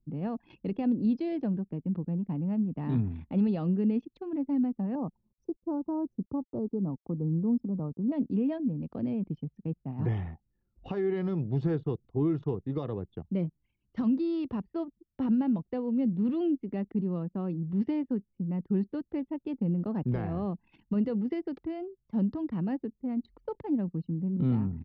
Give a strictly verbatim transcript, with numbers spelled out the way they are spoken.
인데요. 이렇게 하면 이 주일 정도까지는 보관이 가능합니다. 음. 아니면 연근을 식초물에 삶아서요. 식혀서 지퍼백에 넣고 냉동실에 넣어두면 일 년 내내 꺼내 드실 수가 있어요. 네. 화요일에는 무쇠솥, 돌솥 이거 알아봤죠? 네. 전기 밥솥 밥만 먹다 보면 누룽지가 그리워서 이 무쇠솥이나 돌솥을 찾게 되는 것 같아요. 네. 먼저 무쇠솥은 전통 가마솥의 한 축소판이라고 보시면 됩니다. 음.